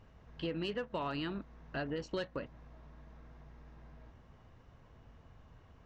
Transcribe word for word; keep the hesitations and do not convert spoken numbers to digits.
give me the volume of this liquid.